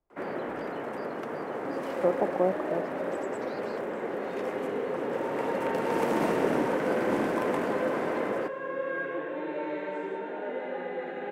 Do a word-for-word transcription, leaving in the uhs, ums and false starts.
Что такое квест?